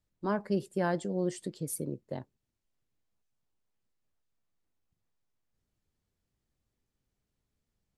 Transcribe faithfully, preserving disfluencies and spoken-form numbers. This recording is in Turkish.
Marka ihtiyacı oluştu kesinlikle.